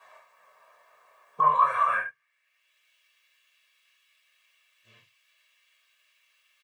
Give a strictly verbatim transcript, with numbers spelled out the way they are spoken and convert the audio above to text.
あ、はいはい。